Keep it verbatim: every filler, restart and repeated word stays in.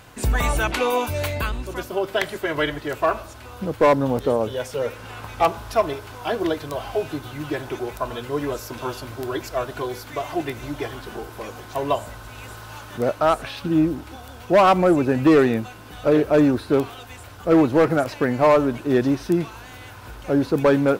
So, Mister Ho, thank you for inviting me to your farm. No problem at all. Yes, sir. Um, tell me, I would like to know, how did you get into goat farming? I know you as some person who writes articles, but how did you get into goat farming? How long? Well, actually, what happened, I was in dairying. I, I used to, I was working at Spring Hall with A D C. I used to buy milk